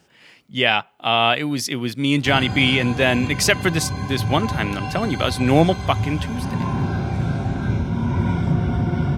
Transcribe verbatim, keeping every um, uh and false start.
Yeah, uh, it was it was me and Johnny B, and then except for this this one time that I'm telling you about, it was normal fucking Tuesday.